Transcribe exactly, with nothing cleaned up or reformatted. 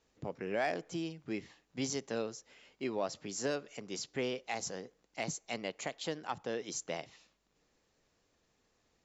popularity with visitors, it was preserved and displayed as, a, as an attraction after its death.